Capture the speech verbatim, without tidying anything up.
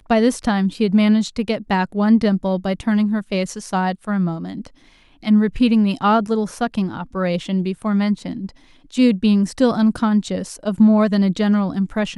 By this time, she had managed to get back one dimple by turning her face aside for a moment, and repeating the odd little sucking operation before mentioned, Jude being still unconscious of more than a general impression